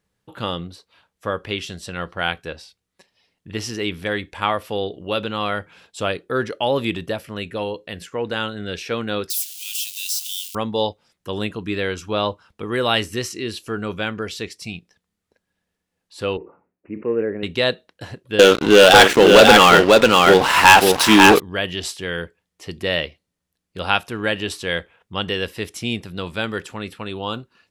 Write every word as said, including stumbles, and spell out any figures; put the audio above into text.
outcomes for our patients in our practice. This is a very powerful webinar, so I urge all of you to definitely go and scroll down in the show notes. Rumble, the link will be there as well, but realize this is for November sixteenth. So people that are going to get the, the, the actual the webinar, actual webinar will have will to have register today. You'll have to register Monday the fifteenth of November twenty twenty-one